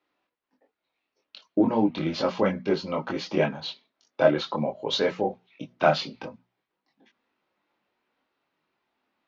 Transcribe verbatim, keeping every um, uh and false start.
Uno utiliza fuentes no cristianas, tales como Josefo y Tácito.